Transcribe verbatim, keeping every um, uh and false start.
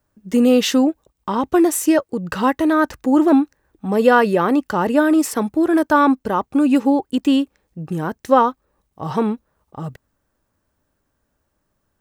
दिनेषु आपणस्य उद्घाटनात् पूर्वं मया यानि कार्याणि सम्पूर्णतां प्राप्नुयुः इति ज्ञात्वा अहम् अ